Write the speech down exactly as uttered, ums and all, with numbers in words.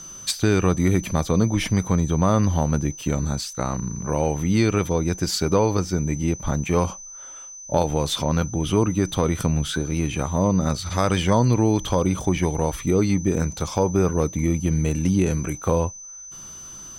رادیو حکمتانه گوش میکنید و من حامد کیان هستم، راوی روایت صدا و زندگی پنجاه آوازخوان بزرگ تاریخ موسیقی جهان از هر ژانر و تاریخ و جغرافیایی به انتخاب رادیوی ملی امریکا